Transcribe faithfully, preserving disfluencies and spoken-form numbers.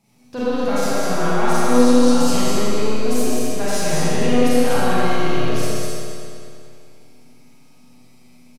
Tutut kasvattamaan vastuullisuus, asiantuntijuuttasi, kasvien miljoonista avoimen tiedollisesti.